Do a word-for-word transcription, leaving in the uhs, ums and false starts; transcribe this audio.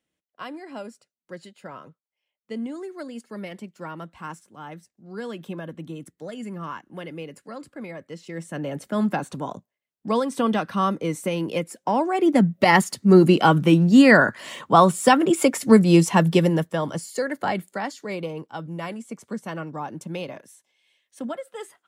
I'm your host, Bridget Trong. The newly released romantic drama Past Lives really came out of the gates blazing hot when it made its world premiere at this year's Sundance Film Festival. Rolling Stone dot com is saying it's already the best movie of the year, while seventy-six reviews have given the film a certified fresh rating of ninety-six percent on Rotten Tomatoes. So what is this